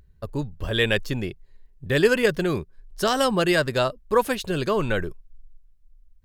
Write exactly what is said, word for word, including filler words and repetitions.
నాకు భలే నచ్చింది. డెలివరీ అతను చాలా మర్యాదగా, ప్రొఫెషనల్గా ఉన్నాడు.